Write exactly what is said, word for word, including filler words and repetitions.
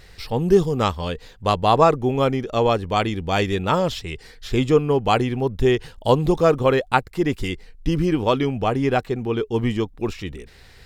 সন্দেহ না হয় বা বাবার গোঙানির আওয়াজ বাড়ির বাইরে না আসে সেই জন্য বাড়ির মধ্যে অন্ধকার ঘরে আটকে রেখে টিভির ভলিউম বাড়িয়ে রাখেন বলে অভিযোগ পড়শিদের